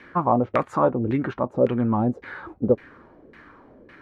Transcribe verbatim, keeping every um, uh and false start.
war eine Stadtzeitung, eine linke Stadtzeitung in Mainz. Und da